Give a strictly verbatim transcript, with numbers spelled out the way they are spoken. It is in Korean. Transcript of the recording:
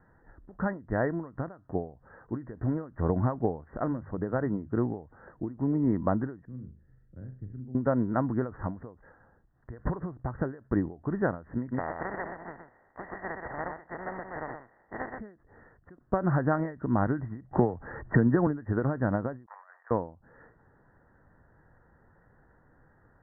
북한이 대화의 닫았고 우리 대통령을 조롱하고 삶은 소대가리니 그리고 우리 국민이 만들어준 개성공단 남북연락사무소 대포로서 박살내버리고 그러지 않았습니까? 적반하장의 그 말을 뒤집고 전쟁 우리도 제대로 하지 않아가지고